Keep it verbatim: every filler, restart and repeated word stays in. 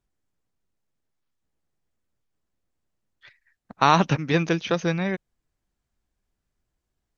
Ah, también del Schwarzenegger.